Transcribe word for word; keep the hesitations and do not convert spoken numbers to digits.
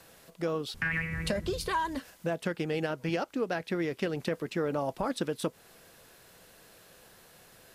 goes, turkey's done. That turkey may not be up to a bacteria-killing temperature in all parts of it, so